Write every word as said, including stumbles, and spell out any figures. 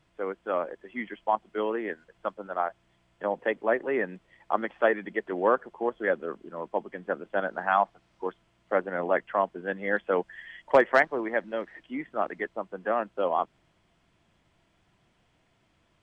So it's a, it's a huge responsibility, and it's something that I don't take lightly. And I'm excited to get to work. Of course, we have the, you know, Republicans have the Senate and the House. And of course, President-elect Trump is in here. So quite frankly, we have no excuse not to get something done. So I'm